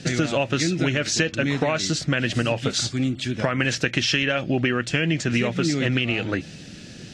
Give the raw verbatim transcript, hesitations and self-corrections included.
Minister's office, we have set a crisis management office. Prime Minister Kishida will be returning to the office immediately.